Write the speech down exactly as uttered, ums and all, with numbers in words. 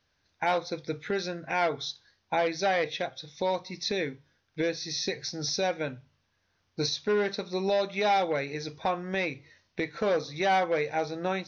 out of the prison house. Isaiah chapter forty-two, verses six and seven. The Spirit of the Lord Yahweh is upon me, because Yahweh has anointed